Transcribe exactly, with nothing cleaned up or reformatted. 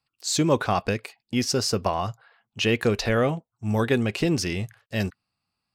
Sumo Kopic, Issa Sabah, Jake Otero, Morgan McKinsey, and